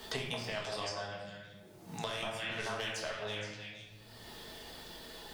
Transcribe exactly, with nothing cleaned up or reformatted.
taking samples on that, laying through the remains, everything.